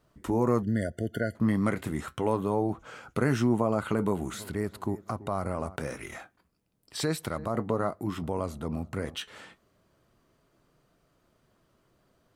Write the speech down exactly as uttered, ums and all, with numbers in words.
Pôrodmi a potratmi mŕtvych plodov prežúvala chlebovú striedku a párala périe. Sestra Barbora už bola z domu preč.